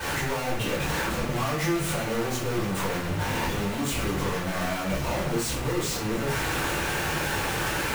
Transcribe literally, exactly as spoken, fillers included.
Dragon, but Marjorie Fender was waiting for him in a newspaper around August Wilson.